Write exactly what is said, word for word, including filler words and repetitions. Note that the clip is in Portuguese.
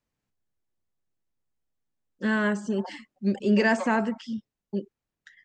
Ah, sim. Engraçado que